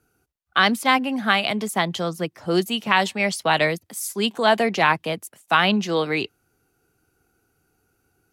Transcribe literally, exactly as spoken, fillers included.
I'm snagging high-end essentials like cozy cashmere sweaters, sleek leather jackets, fine jewelry,